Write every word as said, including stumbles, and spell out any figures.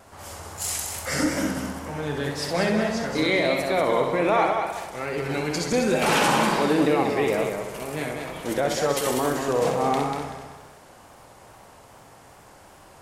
Want me to explain this? Or yeah, let's go. Open it up. I don't even know we just did that. Well, we didn't do it on video. Oh, yeah. Industrial commercial, huh?